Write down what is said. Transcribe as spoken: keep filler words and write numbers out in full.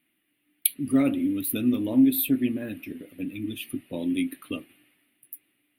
Gradi was then the longest serving manager of an English Football League club.